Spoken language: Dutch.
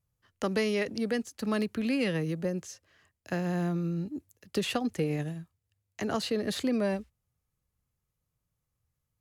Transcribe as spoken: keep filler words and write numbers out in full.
dan ben je, je bent te manipuleren. Je bent um, te chanteren. En als je een slimme